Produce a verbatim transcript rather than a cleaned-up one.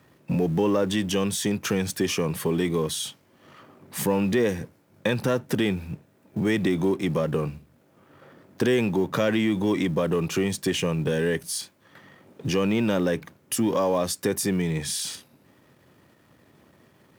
Mobolaji Johnson train station for Lagos. From there, enter train wey dey go Ibadan. Train go carry you go Ibadan train station direct. Journey na like two hours thirty minutes.